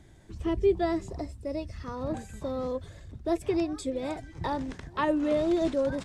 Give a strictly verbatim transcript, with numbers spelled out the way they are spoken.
Preppy Best aesthetic house, so let's get into it. Um, I really adore this